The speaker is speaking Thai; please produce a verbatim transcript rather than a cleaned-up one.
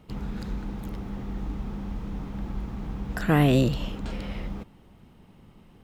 ใคร